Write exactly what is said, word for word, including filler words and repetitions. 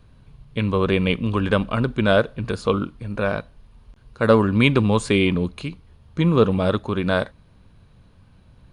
என்பவர் என்னை உங்களிடம் அனுப்பினார் என்று சொல் என்றார். கடவுள் மீண்டும் மோசேயை நோக்கி பின்வருமாறு கூறினார்.